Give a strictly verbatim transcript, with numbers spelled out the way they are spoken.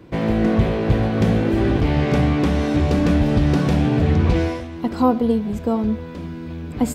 I can't believe he's gone.